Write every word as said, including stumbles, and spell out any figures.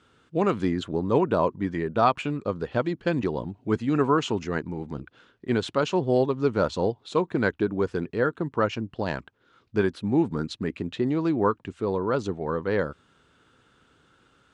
One of these will no doubt be the adoption of the heavy pendulum with universal joint movement in a special hold of the vessel so connected with an air compression plant that its movements may continually work to fill a reservoir of air.